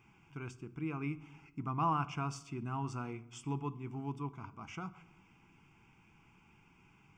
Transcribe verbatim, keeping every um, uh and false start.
ktoré ste prijali, iba malá časť je naozaj slobodne v úvodzovkách vaša.